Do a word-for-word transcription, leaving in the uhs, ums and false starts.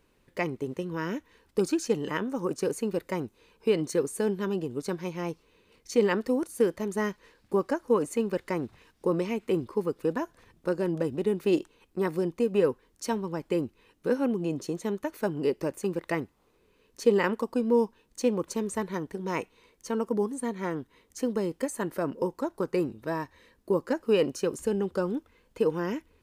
cảnh tỉnh Thanh Hóa tổ chức triển lãm và hội chợ sinh vật cảnh huyện Triệu Sơn năm hai nghìn không trăm hai mươi hai. Triển lãm thu hút sự tham gia của các hội sinh vật cảnh của mười hai tỉnh khu vực phía Bắc và gần bảy mươi đơn vị, nhà vườn tiêu biểu trong và ngoài tỉnh với hơn một nghìn chín trăm tác phẩm nghệ thuật sinh vật cảnh. Triển lãm có quy mô trên một trăm gian hàng thương mại, trong đó có bốn gian hàng trưng bày các sản phẩm ô cốp của tỉnh và của các huyện Triệu Sơn, Nông Cống, Thiệu Hóa,